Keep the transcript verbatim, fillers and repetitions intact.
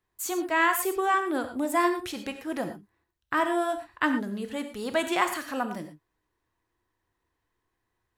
Team गासैबो आंनो मोजां फिडबेक होदों आरो आं नोंनिफ्राय बेबायदि आसा खालामदों।